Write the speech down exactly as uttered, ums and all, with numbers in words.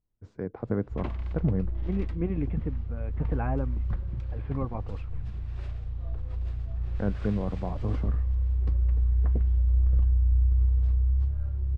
بس اتحسبت صح. المهم. مين مين اللي كسب كاس العالم ألفين وأربعتاشر؟ ألفين وأربعتاشر